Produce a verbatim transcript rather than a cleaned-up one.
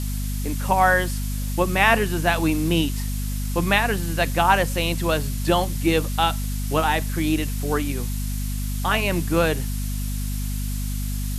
in cars. What matters is that we meet. What matters is that God is saying to us, don't give up what I've created for you. I am good.